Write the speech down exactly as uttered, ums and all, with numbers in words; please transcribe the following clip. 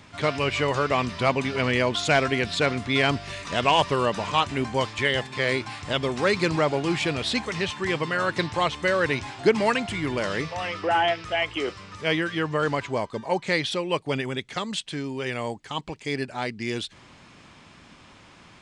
Kudlow Show heard on W M A L Saturday at seven p.m. and author of a hot new book, J F K and the Reagan Revolution, A Secret History of American Prosperity. Good morning to you, Larry. Good morning, Brian. Thank you. Yeah, you're you're very much welcome. Okay, so look, when it when it comes to, you know, complicated ideas,